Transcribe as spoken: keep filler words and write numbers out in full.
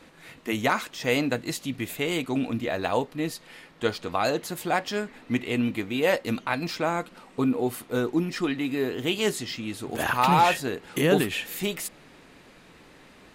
Der Jagdschein, das ist die Befähigung und die Erlaubnis, durch den Wald zu flatschen, mit einem Gewehr im Anschlag und auf äh, unschuldige Rehe zu schießen, auf Hase, auf Fix.